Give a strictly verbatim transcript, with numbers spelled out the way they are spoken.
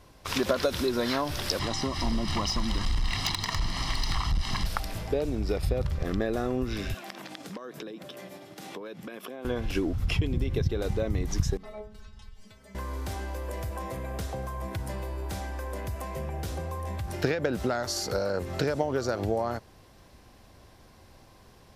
Les patates, les oignons, et après ça, on met le poisson dedans. Ben, il nous a fait un mélange Bark Lake. Pour être bien franc, là, j'ai aucune idée qu'est-ce qu'il y a là-dedans, mais il dit que c'est... Très belle place, euh, très bon réservoir.